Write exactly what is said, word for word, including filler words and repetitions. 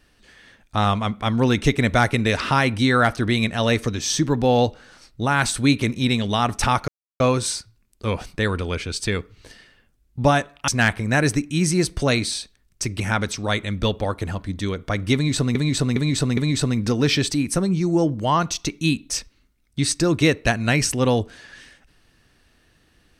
Um, I'm, I'm really kicking it back into high gear after being in L A for the Super Bowl last week and eating a lot of tacos. Oh, they were delicious too. But snacking, that is the easiest place to get habits right, and Built Bar can help you do it by giving you something, giving you something, giving you something, giving you something delicious to eat, something you will want to eat. You still get that nice little